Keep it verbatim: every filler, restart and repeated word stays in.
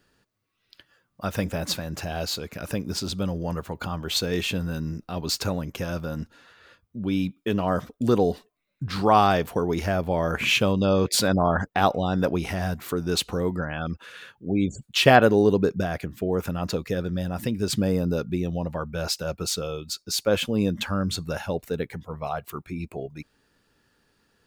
I think that's fantastic. I think this has been a wonderful conversation. And I was telling Kevin, we, in our little drive where we have our show notes and our outline that we had for this program, we've chatted a little bit back and forth. And I told Kevin, man, I think this may end up being one of our best episodes, especially in terms of the help that it can provide for people.